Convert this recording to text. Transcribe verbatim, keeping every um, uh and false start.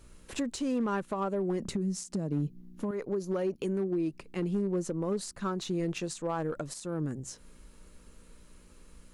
After tea, my father went to his study, for it was late in the week, and he was a most conscientious writer of sermons.